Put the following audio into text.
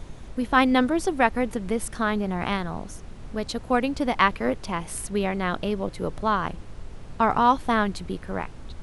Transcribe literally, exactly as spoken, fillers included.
We find numbers of records of this kind in our annals, which, according to the accurate tests we are now able to apply, are all found to be correct.